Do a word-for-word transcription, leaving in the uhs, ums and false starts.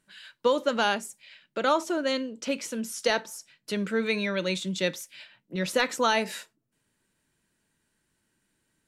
both of us, but also then take some steps to improving your relationships, your sex life,